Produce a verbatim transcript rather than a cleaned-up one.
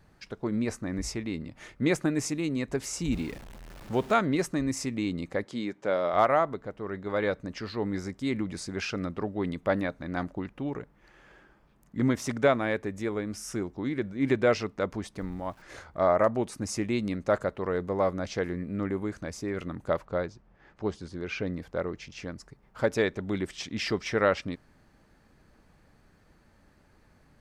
Что такое местное население? Местное население — это в Сирии. Вот там местное население, какие-то арабы, которые говорят на чужом языке, люди совершенно другой, непонятной нам культуры. И мы всегда на это делаем ссылку. Или, или даже, допустим, работа с населением, та, которая была в начале нулевых на Северном Кавказе, после завершения Второй Чеченской. Хотя это были еще вчерашние